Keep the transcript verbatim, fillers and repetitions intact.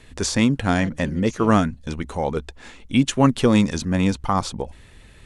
at the same time and make a run, as we called it, each one killing as many as possible.